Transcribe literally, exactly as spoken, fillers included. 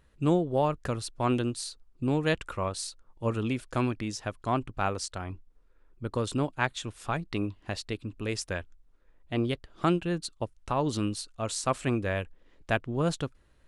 No war correspondents, no Red Cross or relief committees have gone to Palestine because no actual fighting has taken place there. And yet hundreds of thousands are suffering there, that worst of